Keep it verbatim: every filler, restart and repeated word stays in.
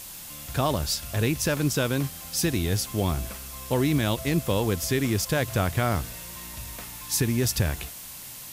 Call us at eight seven seven, Citius one or email info at citius tech dot com. Citius Tech.